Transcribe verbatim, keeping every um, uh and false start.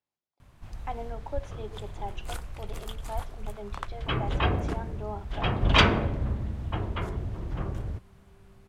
Eine nur kurzlebige Zeitschrift wurde ebenfalls unter dem Titel Classic Ozean d'Or veröffentlicht.